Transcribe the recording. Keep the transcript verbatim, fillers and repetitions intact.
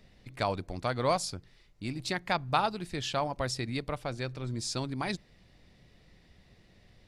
Tropical de Ponta Grossa, e ele tinha acabado de fechar uma parceria para fazer a transmissão de mais